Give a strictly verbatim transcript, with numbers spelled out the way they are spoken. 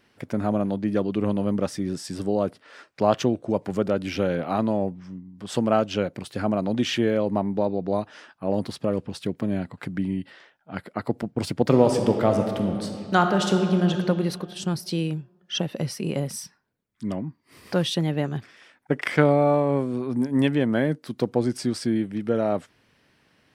keď ten Hamran odíde, alebo druhého novembra si, si zvolať tlačovku a povedať, že áno, som rád, že proste Hamran odišiel, mám bla bla bla, ale on to spravil proste úplne ako keby, ako proste potreboval si dokázať tú moc. No a to ešte uvidíme, že kto bude v skutočnosti šéf es í es. No. To ešte nevieme. Tak uh, nevieme, túto pozíciu si vyberá